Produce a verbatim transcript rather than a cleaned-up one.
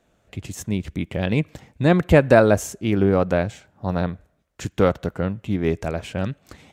kicsit sneak peek-elni. Nem kedden lesz élőadás, hanem csütörtökön kivételesen.